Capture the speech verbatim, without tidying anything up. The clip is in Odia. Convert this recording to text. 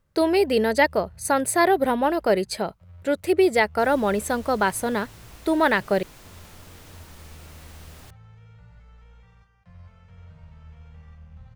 ତୁମେ ଦିନଯାକ ସଂସାର ଭ୍ରମଣ କରିଛ, ପୃଥିବୀଯାକର ମଣିଷଙ୍କ ବାସନା ତୁମ ନାକରେ ।